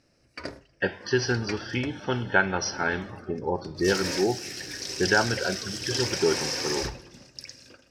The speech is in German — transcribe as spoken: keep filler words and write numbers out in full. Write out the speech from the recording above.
Äbtissin Sophie von Gandersheim den Ort Derenburg, der damit an politischer Bedeutung verlor.